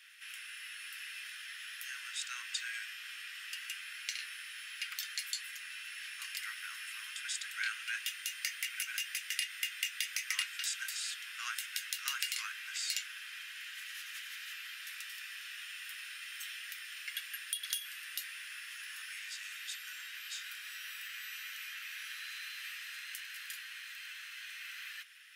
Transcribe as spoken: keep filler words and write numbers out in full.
And we'll start to not drop it on the floor, twist it round a bit, give it a bit of lifelessness, or life, lifelikeliness.